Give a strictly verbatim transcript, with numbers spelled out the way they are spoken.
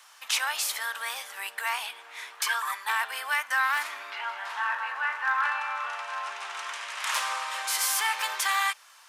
Choice filled with regret till the night we were done. Till the night we were done. So second time.